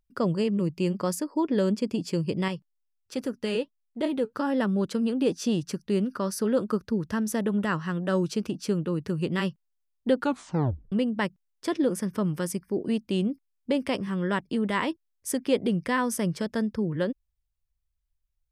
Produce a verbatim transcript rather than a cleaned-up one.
cổng game nổi tiếng có sức hút lớn trên thị trường hiện nay. Trên thực tế, đây được coi là một trong những địa chỉ trực tuyến có số lượng cực thủ tham gia đông đảo hàng đầu trên thị trường đổi thưởng hiện nay. Được cấp minh bạch, chất lượng sản phẩm và dịch vụ uy tín, bên cạnh hàng loạt ưu đãi, sự kiện đỉnh cao dành cho tân thủ lẫn